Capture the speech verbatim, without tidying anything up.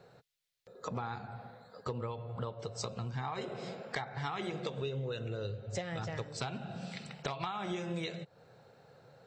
các bạn cầm rộp đột thực sập nắng hói cặp hói dương tục viên nguyện lờ và tục sắn tỏ máu dương nghĩa